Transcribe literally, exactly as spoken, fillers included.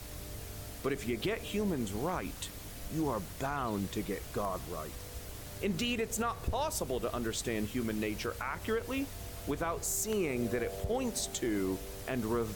But if you get humans right, you are bound to get God right. Indeed, it's not possible to understand human nature accurately without seeing that it points to and reveals